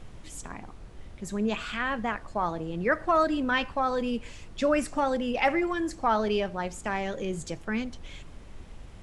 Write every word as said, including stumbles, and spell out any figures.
lifestyle. Because when you have that quality, and your quality, my quality, Joy's quality, everyone's quality of lifestyle is different.